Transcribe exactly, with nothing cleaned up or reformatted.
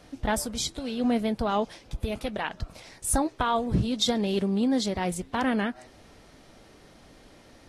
para substituir uma eventual que tenha quebrado. São Paulo, Rio de Janeiro, Minas Gerais e Paraná